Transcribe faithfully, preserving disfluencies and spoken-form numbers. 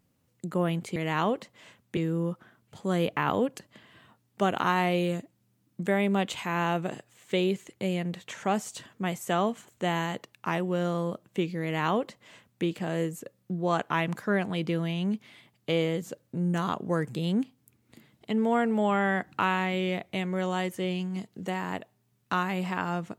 going to figure it out, to play out. But I very much have faith and trust myself that I will figure it out, because what I'm currently doing is not working. And more and more, I am realizing that I have